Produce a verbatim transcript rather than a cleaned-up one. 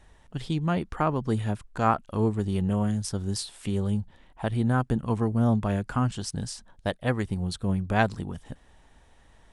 But he might probably have got over the annoyance of this feeling had he not been overwhelmed by a consciousness that everything was going badly with him.